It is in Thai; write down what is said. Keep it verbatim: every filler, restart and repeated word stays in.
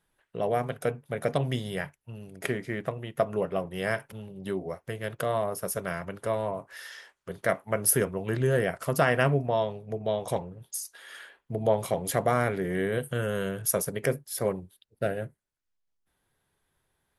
เราว่ามันก็มันก็ต้องมีอ่ะอืมคือคือต้องมีตำรวจเหล่านี้อืมอยู่อ่ะไม่งั้นก็ศาสนามันก็เหมือนกับมันเสื่อมลงเรื่อยๆอ่ะเข้าใจนะมุมมองมุมมองของมุมมองของชาวบ้านหรือเออศาสนิกชนเข้าใจนะ